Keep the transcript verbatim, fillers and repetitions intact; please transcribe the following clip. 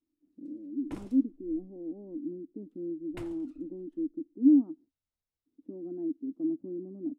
えー、モビリティの方を向いて政治が動いていくっていうのはしょうがないっていうか、まあ、そういうものだ